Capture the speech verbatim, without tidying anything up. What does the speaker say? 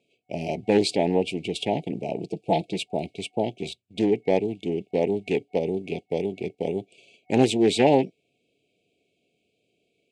uh, based on what you're just talking about with the practice, practice, practice. Do it better, do it better, get better, get better, get better. And as a result,